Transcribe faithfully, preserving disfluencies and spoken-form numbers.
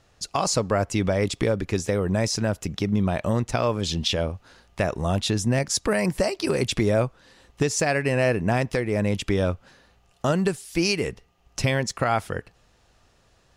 It's also brought to you by H B O because they were nice enough to give me my own television show that launches next spring. Thank you, H B O. This Saturday night at nine thirty on H B O. Undefeated Terrence Crawford